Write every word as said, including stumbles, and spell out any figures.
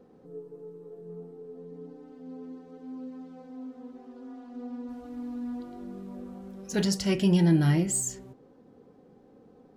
So just taking in a nice